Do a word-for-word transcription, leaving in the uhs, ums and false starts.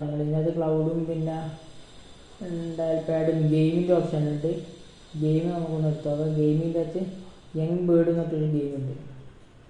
ഇതിനകത്ത് ക്ലൗഡും പിന്നെ ഡയൽ പാഡും ഗെയിമിൻ്റെ ഓപ്ഷൻ ഉണ്ട്. ഗെയിം നമുക്കൊന്ന് എടുത്താൽ ഗെയിമിൻ്റെ അകത്ത് യങ് ബേർഡ് എന്നൊക്കെയൊരു ഗെയിമുണ്ട്.